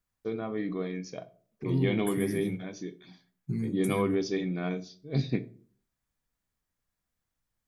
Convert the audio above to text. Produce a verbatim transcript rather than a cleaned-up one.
una vergüenza que yo no Ok, volví a ese gimnasio, que yo no volví a entiendo. ese gimnasio.